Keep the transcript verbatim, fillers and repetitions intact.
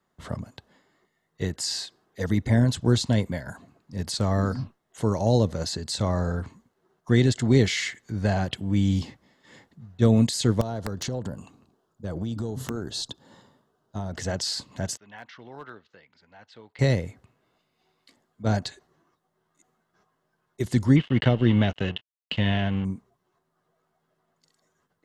from it. It's every parent's worst nightmare. It's our, mm-hmm. for all of us, it's our greatest wish that we don't survive our children, that we go first, because uh, that's that's the natural order of things, and that's okay. But if the grief recovery method can